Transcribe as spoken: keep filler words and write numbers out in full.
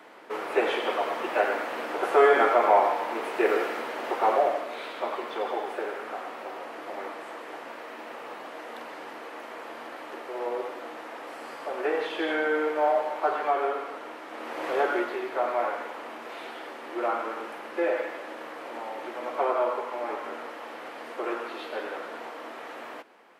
選手とかもいたり、そういう仲間を見つけるとかも、まあ、緊張をほぐせるかなと思います。その練習の始まる約いちじかんまえにグラウンドに行って、自分の体を整えてストレッチしたりだとか、